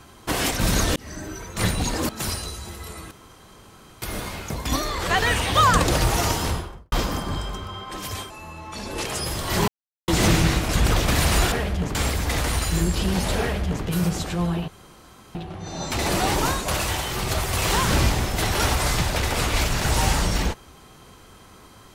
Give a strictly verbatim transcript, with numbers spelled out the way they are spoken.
Destroyed.